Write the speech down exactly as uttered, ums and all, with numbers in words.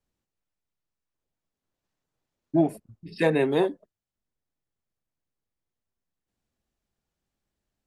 Bu bir sene mi?